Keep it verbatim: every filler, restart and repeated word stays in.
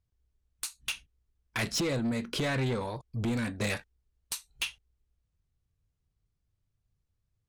Acel med ki aryo bino adek.